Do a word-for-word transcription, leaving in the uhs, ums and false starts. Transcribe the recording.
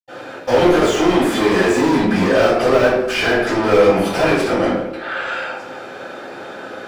أم كلثوم في هذه البيئة طلعت بشكل مختلف تماما.